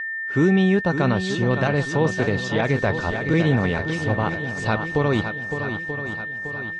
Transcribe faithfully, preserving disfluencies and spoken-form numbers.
風味豊かな塩だれソースで仕上げたカップ入りの焼きそば、札幌一。